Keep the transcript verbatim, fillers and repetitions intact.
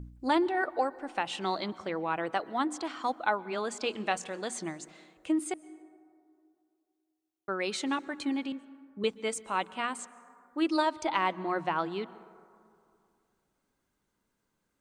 Lender or professional in Clearwater that wants to help our real estate investor listeners consider collaboration opportunities with this podcast. We'd love to add more value